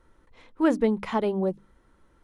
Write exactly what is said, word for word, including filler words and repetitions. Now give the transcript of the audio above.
who has been cutting with